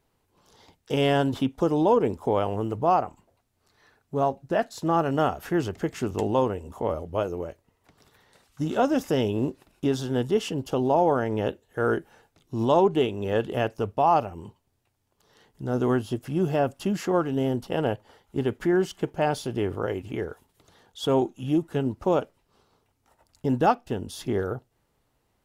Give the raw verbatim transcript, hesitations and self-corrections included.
and he put a loading coil in the bottom. Well, that's not enough. Here's a picture of the loading coil, by the way. The other thing is, in addition to lowering it or loading it at the bottom, in other words, if you have too short an antenna, it appears capacitive right here. So you can put inductance here